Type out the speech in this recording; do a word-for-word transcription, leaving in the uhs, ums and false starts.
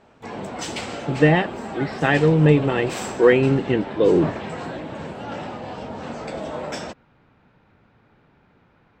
That recital made my brain implode.